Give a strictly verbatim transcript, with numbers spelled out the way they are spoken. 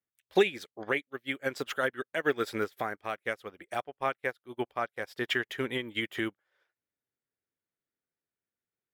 Please rate, review, and subscribe wherever you listen to this fine podcast, whether it be Apple Podcasts, Google Podcasts, Stitcher, TuneIn, YouTube.